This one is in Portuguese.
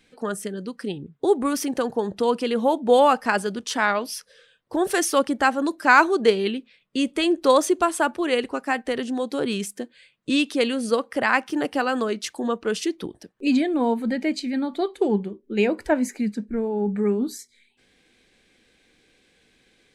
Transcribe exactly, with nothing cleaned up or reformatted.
com a cena do crime. O Bruce então contou que ele roubou a casa do Charles, confessou que estava no carro dele e tentou se passar por ele com a carteira de motorista e que ele usou crack naquela noite com uma prostituta. E de novo o detetive anotou tudo, leu o que estava escrito pro Bruce